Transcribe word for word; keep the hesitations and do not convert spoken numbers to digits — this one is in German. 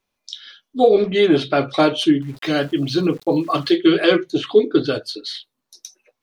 Worum geht es bei Freizügigkeit im Sinne von Artikel elf des Grundgesetzes?